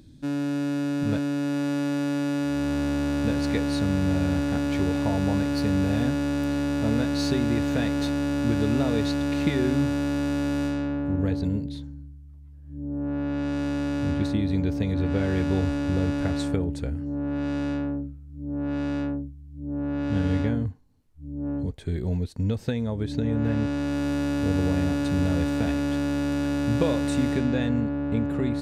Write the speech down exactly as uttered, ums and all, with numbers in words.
Let, let's get some uh, actual harmonics in there, and let's see the effect with the lowest Q resonance. I'm just using the thing as a variable low pass filter. There we go. Or to almost nothing, obviously, and then all the way out to no effect. But you can then increase